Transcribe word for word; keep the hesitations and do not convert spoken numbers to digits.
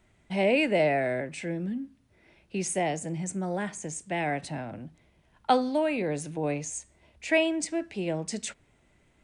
"Hey there, Truman," he says in his molasses baritone, a lawyer's voice trained to appeal to